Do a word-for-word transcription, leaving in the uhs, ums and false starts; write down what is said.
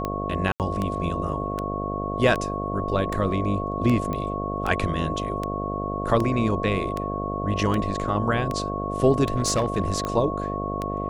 and now leave me alone." "Yet," replied Carlini, "leave me, I command you." Carlini obeyed, rejoined his comrades, folded himself in his cloak,